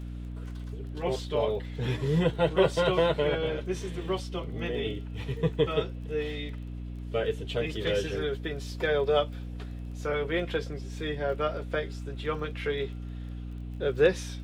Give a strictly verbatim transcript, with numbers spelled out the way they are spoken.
Rostock. Rostock. Uh, this is the Rostock Mini, but the but it's a chunky these pieces version. have been scaled up, so it'll be interesting to see how that affects the geometry of this.